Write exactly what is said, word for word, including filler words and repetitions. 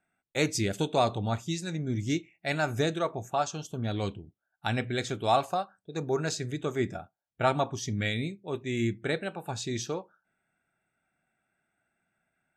Έτσι, αυτό το άτομο αρχίζει να δημιουργεί ένα δέντρο αποφάσεων στο μυαλό του. Αν επιλέξω το Α, τότε μπορεί να συμβεί το Β. Πράγμα που σημαίνει ότι πρέπει να αποφασίσω